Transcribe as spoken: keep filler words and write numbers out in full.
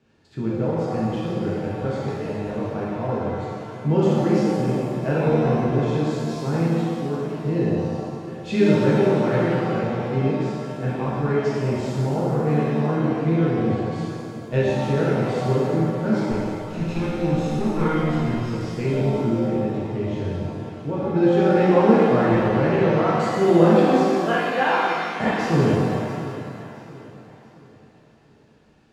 To adults and children at Prescott and Yellowknife Colleges. Most recently, edible and delicious Science for Kids. She is a regular writer at Phoenix and operates a small organic farm and catering business. As chair of Slow Food Prescott, she champions food farms and sustainable food and education. Welcome to the show today, Molly. Are you ready to rock school lunches? Let's go! Excellent.